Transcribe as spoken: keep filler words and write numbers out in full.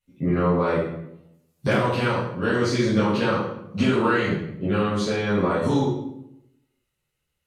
You know, like, that don't count. Regular season don't count. Get a ring. You know what I'm saying? Like, who